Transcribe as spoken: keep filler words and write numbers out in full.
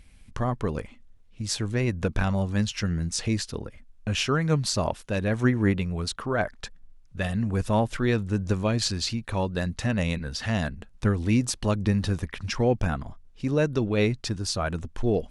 properly. He surveyed the panel of instruments hastily, assuring himself that every reading was correct. Then, with all three of the devices he called antennae in his hand, their leads plugged into the control panel, he led the way to the side of the pool.